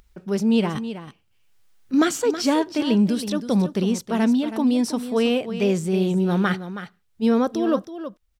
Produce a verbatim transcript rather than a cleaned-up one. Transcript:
Pues mira, pues mira más allá, más allá de la industria automotriz, automotriz, para mí el para comienzo, mí el comienzo fue desde, desde mi mamá. Mi mamá, mi mamá tuvo, mi mamá lo, tuvo lo